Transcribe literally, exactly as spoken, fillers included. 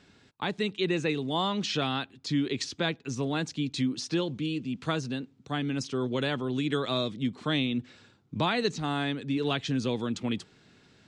I think it is a long shot to expect Zelensky to still be the president, prime minister, whatever, leader of Ukraine by the time the election is over in twenty twenty.